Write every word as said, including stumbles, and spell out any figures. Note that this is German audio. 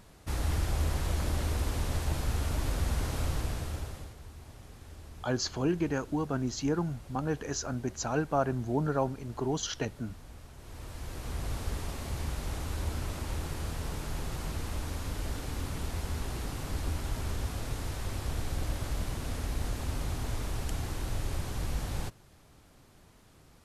Als Folge der Urbanisierung mangelt es an bezahlbarem Wohnraum in Großstädten.